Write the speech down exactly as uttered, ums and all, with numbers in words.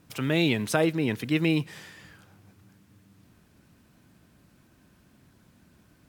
after me and save me and forgive me.